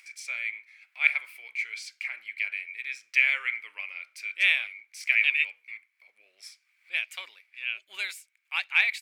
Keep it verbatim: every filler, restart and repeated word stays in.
It's saying, I have a fortress, can you get in? It is daring the runner to yeah. try and scale and your it, walls. Yeah, totally. Yeah. Well, there's... I, I actually...